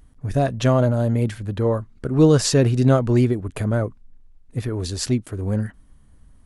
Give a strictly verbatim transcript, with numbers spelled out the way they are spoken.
With that, John and I made for the door, but Willis said he did not believe it would come out, if it was asleep for the winter.